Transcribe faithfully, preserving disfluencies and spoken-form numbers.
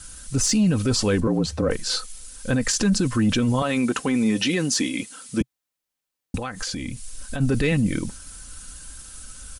The scene of this labor was Thrace, an extensive region lying between the Aegean Sea, the Black Sea, and the Danube.